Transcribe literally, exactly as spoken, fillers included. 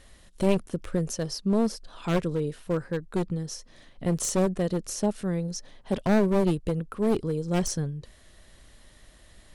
thanked the princess most heartily for her goodness, and said that its sufferings had already been greatly lessened.